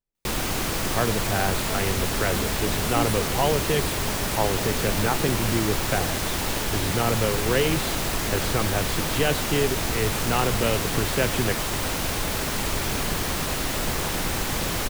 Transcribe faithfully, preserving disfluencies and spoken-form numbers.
Part of the past, I am the present. This is not about politics. Politics have nothing to do with facts. This is not about race, as some have suggested. It's not about the perception that